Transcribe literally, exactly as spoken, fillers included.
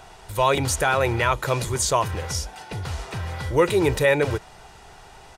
Volume styling now comes with softness. Working in tandem with